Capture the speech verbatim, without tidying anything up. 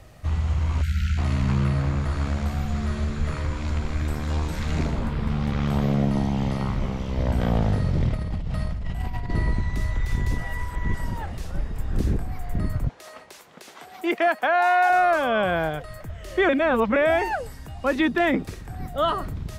Yeah! Feeling that, LaFrey? What'd you think? Oh,